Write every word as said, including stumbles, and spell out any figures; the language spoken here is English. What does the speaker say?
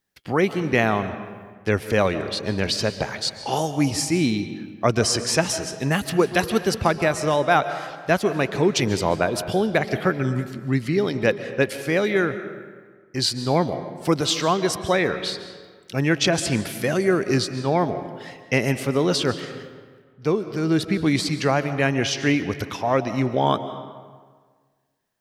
breaking down their failures and their setbacks. All we see are the successes. And that's what that's what this podcast is all about. That's what my coaching is all about. It's pulling back the curtain and re- revealing that that failure is normal. For the strongest players on your chess team, failure is normal. And, and for the listener, those, those people you see driving down your street with the car that you want,